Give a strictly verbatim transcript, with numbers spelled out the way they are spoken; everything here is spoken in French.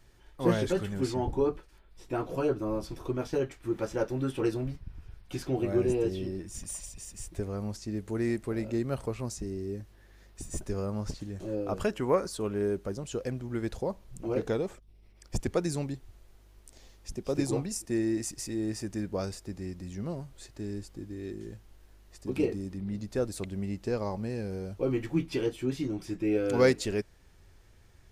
Ça, ouais, je sais pas, tu pouvais jouer en coop. C'était incroyable. Dans un centre commercial, tu pouvais passer la tondeuse sur les zombies. Qu'est-ce qu'on rigolait ouais, là-dessus. C'était vraiment stylé. Pour les, pour les gamers, franchement, c'est... c'était vraiment stylé. Euh... Après, tu vois, sur les... par exemple, sur M W trois, ouais. le Call of, c'était pas des zombies. C'était pas des quoi zombies, c'était c'était bah, des, des humains. Hein. C'était des, okay. des, des, des militaires, des sortes de militaires armés. Euh... Ouais, mais du coup, ils tiraient dessus aussi, donc c'était. Euh... Ouais, ils tiraient.